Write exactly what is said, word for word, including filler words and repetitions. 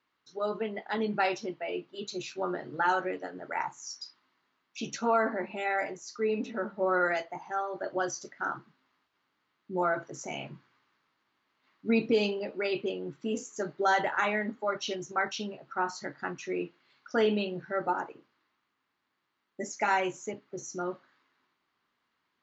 woven uninvited by a Geatish woman, louder than the rest. She tore her hair and screamed her horror at the hell that was to come. More of the same. Reaping, raping, feasts of blood, iron fortunes marching across her country, claiming her body. The skies sip the smoke.